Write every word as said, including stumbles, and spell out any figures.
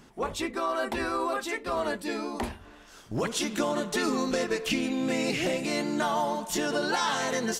What you gonna do, what you gonna do? What you gonna do, baby, keep me hanging on till the light in the